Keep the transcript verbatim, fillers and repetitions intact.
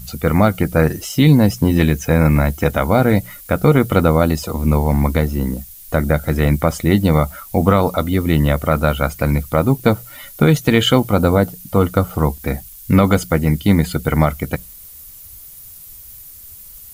супермаркета сильно снизили цены на те товары, которые продавались в новом магазине. Тогда хозяин последнего убрал объявление о продаже остальных продуктов, то есть решил продавать только фрукты. Но господин Ким из супермаркета